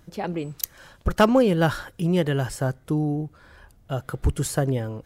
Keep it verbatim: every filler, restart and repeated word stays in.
Encik Amrin? Pertama ialah ini adalah satu uh, keputusan yang